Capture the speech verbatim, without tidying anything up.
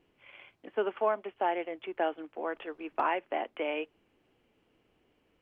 And so the Forum decided in two thousand four to revive that day